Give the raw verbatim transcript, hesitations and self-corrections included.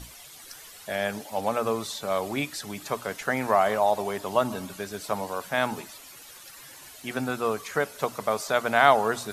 And on one of those uh, weeks, we took a train ride all the way to London to visit some of our families. Even though the trip took about seven hours,